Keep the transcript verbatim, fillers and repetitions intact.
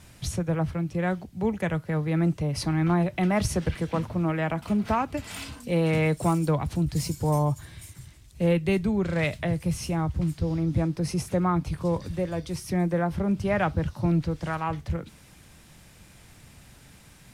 della frontiera bulgaro, che ovviamente sono emerse perché qualcuno le ha raccontate, e quando appunto si può eh, dedurre eh, che sia appunto un impianto sistematico della gestione della frontiera per conto tra l'altro